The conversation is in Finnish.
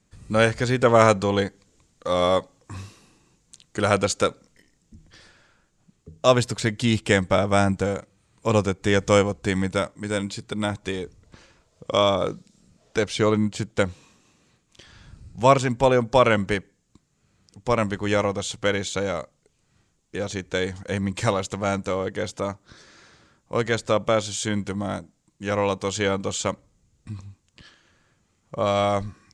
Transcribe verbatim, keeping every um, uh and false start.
No ehkä siitä vähän tuli, uh, kyllähän tästä aavistuksen kiihkeämpää vääntöä odotettiin ja toivottiin, mitä, mitä nyt sitten nähtiin. Uh, Tepsi oli nyt sitten varsin paljon parempi, parempi kuin Jaro tässä pelissä ja, ja sitten ei, ei minkäänlaista vääntöä oikeastaan, oikeastaan päässyt syntymään. Jarolla tosiaan tuossa uh,